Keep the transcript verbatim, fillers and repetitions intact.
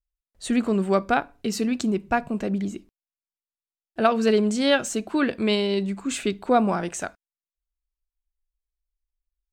Celui qu'on ne voit pas et celui qui n'est pas comptabilisé. Alors vous allez me dire, c'est cool, mais du coup je fais quoi moi avec ça ?